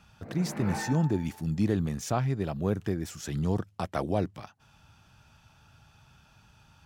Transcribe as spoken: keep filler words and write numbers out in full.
la triste misión de difundir el mensaje de la muerte de su señor Atahualpa.